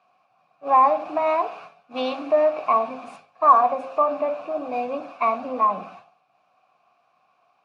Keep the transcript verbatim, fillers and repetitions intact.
Waldman, Weinberg and Ska responded to Levin and Live.